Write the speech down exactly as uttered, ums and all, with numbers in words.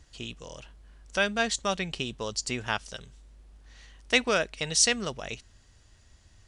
keyboard, though most modern keyboards do have them. They work in a similar way